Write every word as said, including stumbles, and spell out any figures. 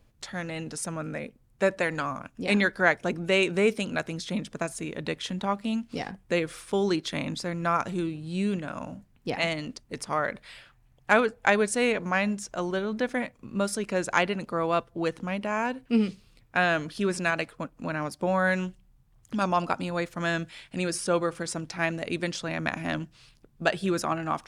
turn into someone they that they're not. Yeah. And you're correct. Like they they think nothing's changed, but that's the addiction talking. Yeah. They've fully changed. They're not who you know. Yeah. And it's hard. I would I would say mine's a little different, mostly because I didn't grow up with my dad. Mm-hmm. Um, he was an addict when, when I was born. My mom got me away from him, and he was sober for some time that eventually I met him. But he was on and off